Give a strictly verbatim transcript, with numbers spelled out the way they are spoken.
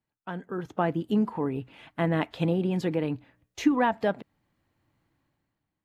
unearthed by the inquiry, and that Canadians are getting too wrapped up